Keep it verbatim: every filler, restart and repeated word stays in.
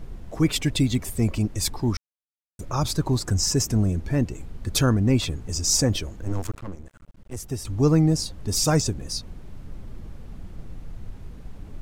Quick strategic thinking is crucial. With obstacles consistently impending, determination is essential in overcoming them. It's this willingness, decisiveness,